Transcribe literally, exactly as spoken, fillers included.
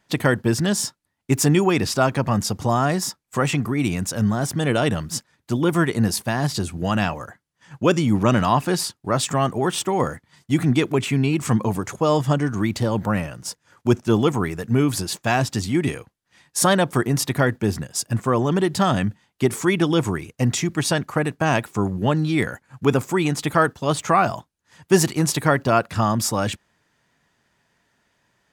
Instacart Business? It's a new way to stock up on supplies, fresh ingredients, and last-minute items delivered in as fast as one hour. Whether you run an office, restaurant, or store, you can get what you need from over twelve hundred retail brands with delivery that moves as fast as you do. Sign up for Instacart Business, and for a limited time, get free delivery and two percent credit back for one year with a free Instacart Plus trial. Visit instacart dot com slash